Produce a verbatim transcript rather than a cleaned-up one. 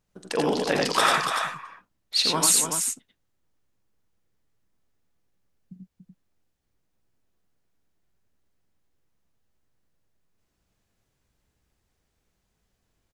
って思ったりとかします。